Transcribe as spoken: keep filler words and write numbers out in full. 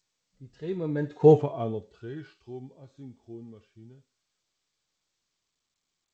Die Drehmomentkurve einer Drehstrom-Asynchronmaschine